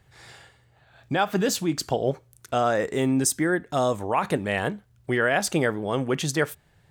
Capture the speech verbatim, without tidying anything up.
Now for this week's poll, uh, in the spirit of Rocket Man, we are asking everyone which is their